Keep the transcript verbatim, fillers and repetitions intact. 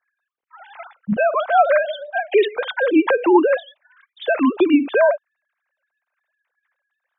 De vegades, aquestes caricatures s'han utilitzat